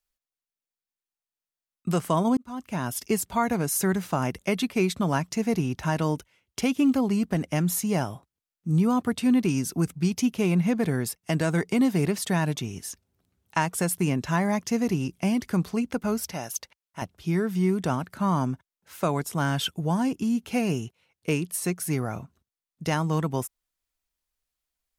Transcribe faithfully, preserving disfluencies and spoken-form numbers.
The following podcast is part of a certified educational activity titled Taking the Leap in M C L, New Opportunities with B T K Inhibitors and Other Innovative Strategies. Access the entire activity and complete the post-test at peerview.com forward slash YEK860. Downloadable.